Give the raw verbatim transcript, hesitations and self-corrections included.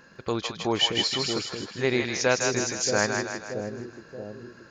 получит больше ресурсов для реализации социальных